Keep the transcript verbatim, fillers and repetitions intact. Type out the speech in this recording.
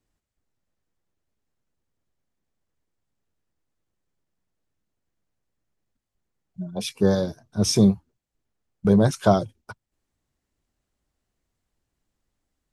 Acho que é, assim, bem mais caro.